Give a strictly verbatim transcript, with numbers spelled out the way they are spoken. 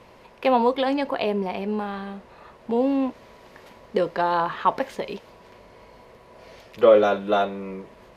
Cái mong ước lớn nhất của em là em uh, muốn được uh, học bác sĩ. Rồi là là